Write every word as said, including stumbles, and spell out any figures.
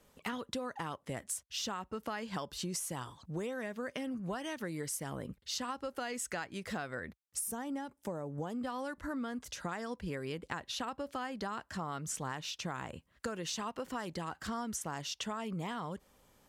Outdoor Outfits. Shopify helps you sell. Wherever and whatever you're selling, Shopify's got you covered. Sign up for a one dollar per month trial period at shopify.com slash try. Go to shopify.com slash try now